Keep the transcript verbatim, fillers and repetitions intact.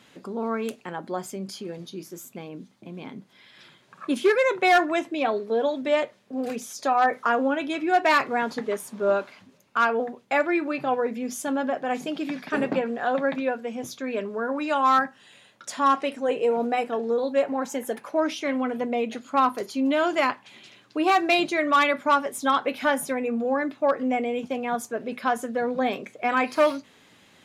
glory and a blessing to you in Jesus' name. Amen. If you're going to bear with me a little bit when we start, I want to give you a background to this book. I will every week I'll review some of it, but I think if you kind of get an overview of the history and where we are topically, it will make a little bit more sense. Of course, you're in one of the major prophets. You know that we have major and minor prophets not because they're any more important than anything else, but because of their length. And I told